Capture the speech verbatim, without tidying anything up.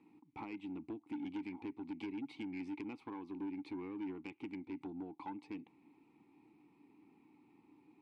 page in the book that you're giving people to get into your music, and that's what I was alluding to earlier about giving people more content.